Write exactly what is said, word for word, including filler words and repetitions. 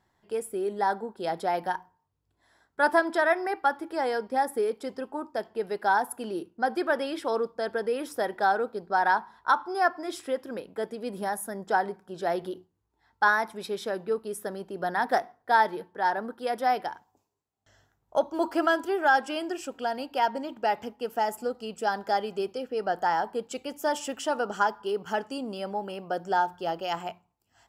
से लागू किया जाएगा। प्रथम चरण में पथ के अयोध्या से चित्रकूट तक के विकास के लिए मध्य प्रदेश और उत्तर प्रदेश सरकारों के द्वारा अपने अपने क्षेत्र में गतिविधियां संचालित की जाएगी। पांच विशेषज्ञों की समिति बनाकर कार्य प्रारंभ किया जाएगा। उप मुख्यमंत्री राजेंद्र शुक्ला ने कैबिनेट बैठक के फैसलों की जानकारी देते हुए बताया कि चिकित्सा शिक्षा विभाग के भर्ती नियमों में बदलाव किया गया है।